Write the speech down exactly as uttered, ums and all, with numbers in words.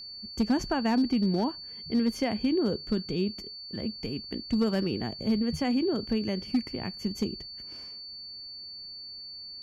Det kan også bare være med din mor. Invitere hende ud på date. Eller ikke date, men du ved hvad jeg mener. Invitere hende ud på en eller anden hyggelig aktivitet.